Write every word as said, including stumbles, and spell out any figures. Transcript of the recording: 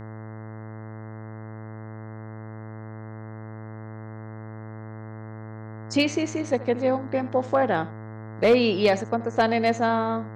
Sí, sí, sí, sé que él lleva un tiempo fuera. Ve, ¿y, y hace cuánto están en esa,